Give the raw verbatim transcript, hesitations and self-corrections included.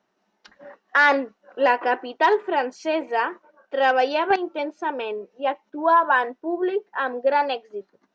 En la capital francesa treballava intensament i actuava en públic amb gran èxit.